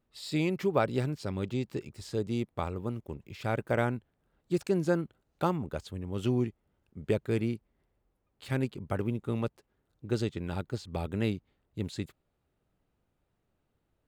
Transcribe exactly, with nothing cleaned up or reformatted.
سین چھُ واریٛاہَن سمٲجی تہٕ اقتصٲدی پہلوَن کُن اِشارٕ کران یِتھ کٔنۍ زَن کم گژھوٕنۍ مۄزوٗرۍ، بیکٲری، کھٮ۪نٕک بڑوٕنۍ قۭمت، غذإچ ناقص باگنیٚے، ییٚمہِ سۭتۍ